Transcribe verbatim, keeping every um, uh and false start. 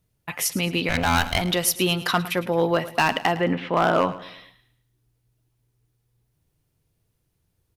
maybe you're not, and just being comfortable with that ebb and flow.